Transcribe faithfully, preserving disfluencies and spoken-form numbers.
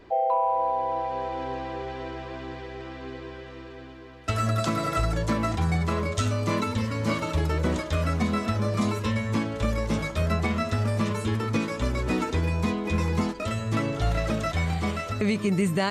Vikindizden